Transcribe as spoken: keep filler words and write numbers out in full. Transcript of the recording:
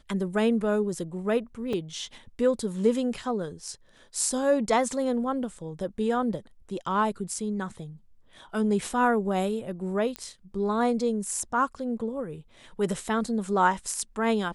and the rainbow was a great bridge built of living colours, so dazzling and wonderful that beyond it the eye could see nothing, only far away a great, blinding, sparkling glory, where the fountain of life sprang up